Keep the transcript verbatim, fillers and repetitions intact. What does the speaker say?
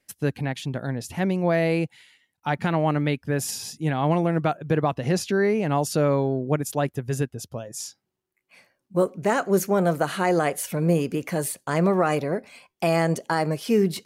the connection to Ernest Hemingway. I kind of want to make this, you know, I want to learn about a bit about the history and also what it's like to visit this place. Well, that was one of the highlights for me because I'm a writer and I'm a huge